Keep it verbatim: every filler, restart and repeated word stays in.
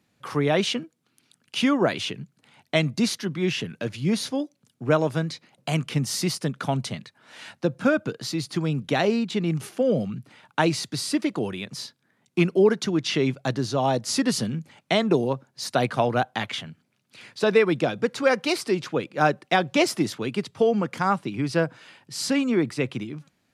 creation, curation, and distribution of useful, relevant, and consistent content. The purpose is to engage and inform a specific audience in order to achieve a desired citizen and or stakeholder action. So there we go. But to our guest each week, uh, our guest this week, it's Paul McCarthy, who's a senior executive